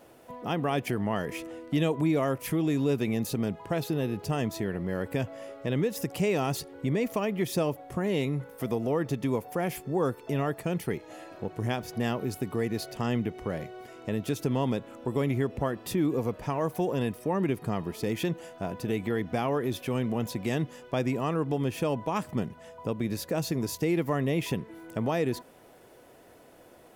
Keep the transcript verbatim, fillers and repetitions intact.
I'm Roger Marsh. You know, we are truly living in some unprecedented times here in America, and amidst the chaos, you may find yourself praying for the Lord to do a fresh work in our country. Well, perhaps now is the greatest time to pray. And in just a moment, we're going to hear part two of a powerful and informative conversation. Uh, today, Gary Bauer is joined once again by the Honorable Michelle Bachmann. They'll be discussing the state of our nation and why it is